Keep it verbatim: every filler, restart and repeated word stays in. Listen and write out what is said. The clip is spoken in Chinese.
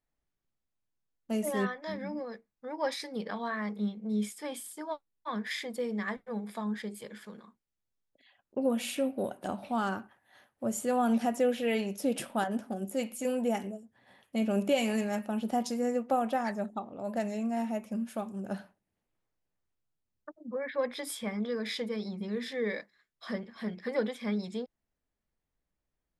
类似于。对呀，那如果如果是你的话，你你最希望世界以哪种方式结束呢？如果是我的话，我希望它就是以最传统、最经典的那种电影里面方式，它直接就爆炸就好了。我感觉应该还挺爽的。不是说之前这个世界已经是很很很久之前已经